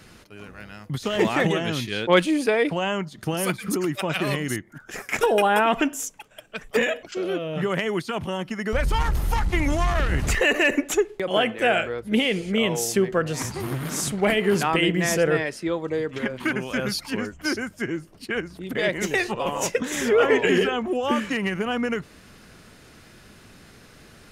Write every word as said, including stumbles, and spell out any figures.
I'll tell you that right now. Besides well, clowns. Shit. What'd you say? Clowns. Clowns Besides really clowns. fucking hate it. Clowns. Uh, you go, hey, what's up, Honky? They go, that's our fucking word. I like that. Bro, me and me and Super just Swagger's nah, babysitter. Nasty over there, bro. Little escort. This is just painful. I'm walking and then I'm in a